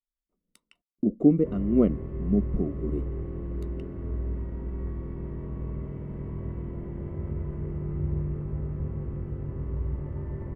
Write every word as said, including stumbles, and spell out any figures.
Okombe ang'wen mopogore.